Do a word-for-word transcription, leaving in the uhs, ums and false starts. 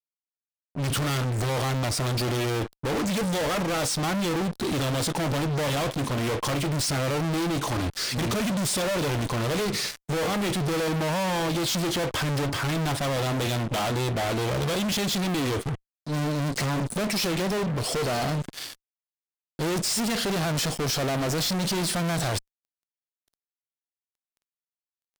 میتونن واقعا مثلا جلوی بابا دیگه واقعا رسما یارو ایران واسه کمپانی بایاوت میکنه یا کاری که دوست نداره رو نمیکنه، یعنی کاری که دوست داره داره میکنه، ولی واقعا به تو دلای ماها یه چیزی که پنجاه و پنج نفر آدم بگن بله بله بله ولی میشه چیزی میگه. من تو شرکت خودم یه چیزی که خیلی همیشه خوشحالم ازش اینه که هیچ وقت نترسم.